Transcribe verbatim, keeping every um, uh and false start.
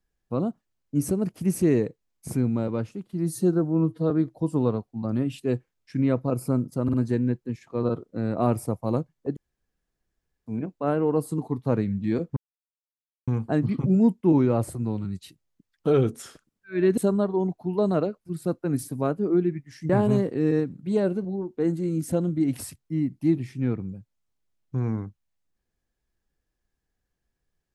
falan. İnsanlar kiliseye sığınmaya başlıyor. Kilise de bunu tabii koz olarak kullanıyor. İşte şunu yaparsan sana cennetten şu kadar e, arsa falan. E, yok. Bari orasını kurtarayım diyor. Hı. Hani bir umut doğuyor aslında onun için. Evet. Öyle de insanlar da onu kullanarak fırsattan istifade öyle bir düşün. Hı Yani hı. e, bir yerde bu bence insanın bir eksikliği diye düşünüyorum ben. Hı.